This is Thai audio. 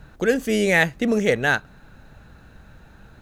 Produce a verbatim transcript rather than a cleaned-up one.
กูเล่นฟรีไงที่มึงเห็นน่ะ